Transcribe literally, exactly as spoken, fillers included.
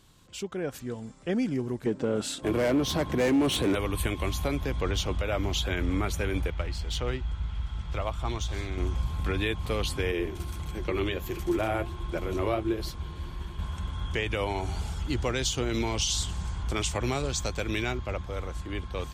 Su creación, Emilio Bruquetas. En Reanosa creemos en la evolución constante, por eso operamos en más de veinte países hoy. Trabajamos en proyectos de economía circular, de renovables, pero y por eso hemos transformado esta terminal para poder recibir todo.